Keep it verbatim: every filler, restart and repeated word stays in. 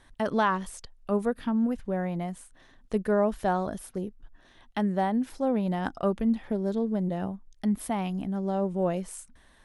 At last, overcome with weariness, the girl fell asleep, and then Florina opened her little window and sang in a low voice,